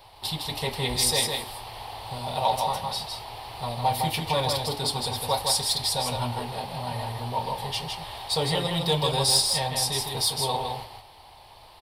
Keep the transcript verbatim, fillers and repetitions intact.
keep the K P A safe uh, at all times. Uh, my future plan is to put this with a Flex sixty-seven hundred at my remote location. So here, let me demo this and see if this will